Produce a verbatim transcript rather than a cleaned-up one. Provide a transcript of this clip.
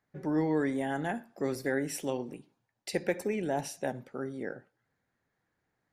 Breweriana grows very slowly, typically less than per year.